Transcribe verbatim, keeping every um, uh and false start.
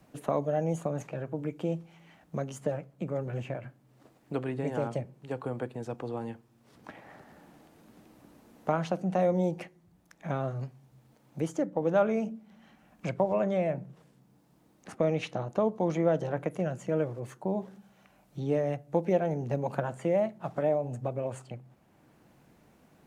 Ministerstva obrany Slovenskej republiky, magister Igor Melišar. Dobrý deň. Vítajte. A ďakujem pekne za pozvanie. Pán štátny tajomník, vy ste povedali, že povolenie Spojených štátov používať rakety na ciele v Rusku je popieraním demokracie a prejavom zbabelosti.